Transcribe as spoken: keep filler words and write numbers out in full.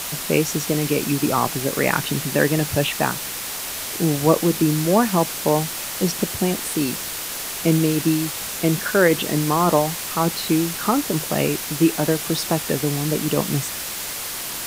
The face is going to get you the opposite reaction because they're going to push back. What would be more helpful is to plant seeds and maybe encourage and model how to contemplate the other perspective, the one that you don't necessarily